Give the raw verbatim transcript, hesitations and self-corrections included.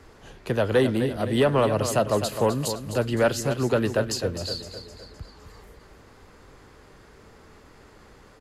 que de Grailly havia malversat els fons de diverses localitats seves.